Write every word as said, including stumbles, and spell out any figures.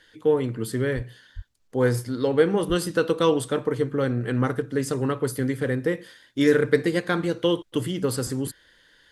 inclusive, pues lo vemos, no sé si te ha tocado buscar, por ejemplo, en, en Marketplace alguna cuestión diferente y de repente ya cambia todo tu feed, o sea, si buscas